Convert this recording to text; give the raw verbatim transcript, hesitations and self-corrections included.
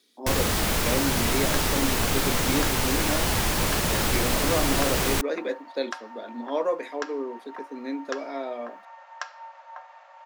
مهارة العلم اللي هي أسهل من كتب بياخدوا منها يعني بيجربوها مهارة، هي دلوقتي بقت مختلفة بقى المهارة بيحاولوا فكرة إن أنت بقى